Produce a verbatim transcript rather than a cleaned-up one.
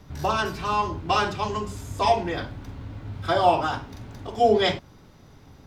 บ้านช่องบ้านช่องต้องซ่อมเนี่ยใครออกอ่ะก็กูไง